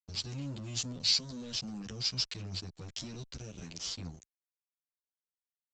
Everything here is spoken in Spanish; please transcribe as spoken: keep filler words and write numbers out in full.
Los del hinduismo son más numerosos que los de cualquier otra religión.